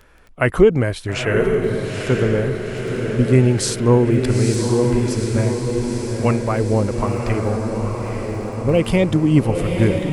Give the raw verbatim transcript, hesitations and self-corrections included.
I could, Master Sheriff, said the man, beginning slowly to lay the gold pieces back, one by one upon the table. But I can't do evil for good.